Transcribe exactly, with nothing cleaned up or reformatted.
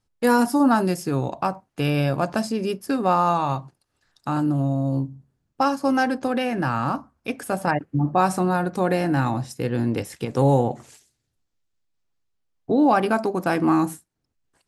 いやー、そうなんですよ。あって、私実は、あの、パーソナルトレーナー、エクササイズのパーソナルトレーナーをしてるんですけど、おー、ありがとうございます。